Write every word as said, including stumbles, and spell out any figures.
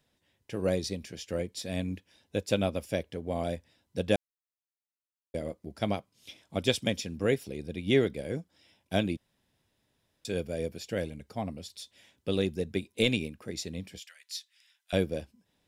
to raise interest rates, and that's another factor why the Dow will come up. I'll just mention briefly that a year ago, only a survey of Australian economists believed there'd be any increase in interest rates over